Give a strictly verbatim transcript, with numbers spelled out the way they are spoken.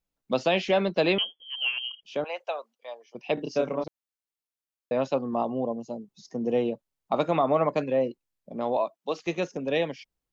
بس انا مش فاهم انت ليه مش فاهم ليه انت يعني مش بتحب تسافر مثلا زي مثلا المعموره مثلا في اسكندريه. على فكره المعموره مكان رايق. يعني هو بص كده كده اسكندريه مش